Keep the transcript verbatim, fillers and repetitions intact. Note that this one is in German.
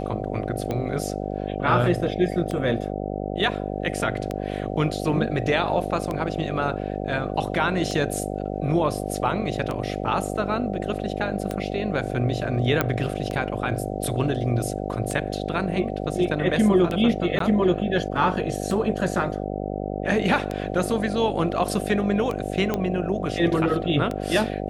kommt und gezwungen ist. Sprache äh, ist der Schlüssel zur Welt. Ja, exakt. Und so mit, mit der Auffassung habe ich mir immer äh, auch gar nicht jetzt nur aus Zwang, ich hatte auch Spaß daran, Begrifflichkeiten zu verstehen, weil für mich an jeder Begrifflichkeit auch ein zugrunde liegendes Konzept dranhängt, was ich dann im besten Falle verstanden habe. Die Etymologie der Sprache ist so interessant. Äh, ja, das sowieso und auch so phänomeno- phänomenologisch betrachtet, ne? Ja.